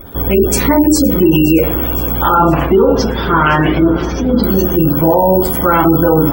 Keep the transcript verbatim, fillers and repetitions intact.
They tend to be um, built upon and tend to be evolved from the